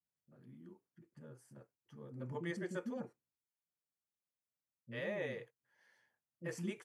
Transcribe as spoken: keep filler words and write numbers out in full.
Jupiter, Saturn. Dann probier's mit Saturn. Hey, es liegt